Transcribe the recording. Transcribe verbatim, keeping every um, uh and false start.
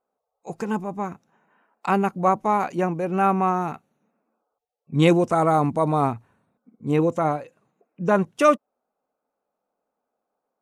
Oh kenapa Pak? Anak Bapak yang bernama Nyewotara umpama Nyewota dan cocok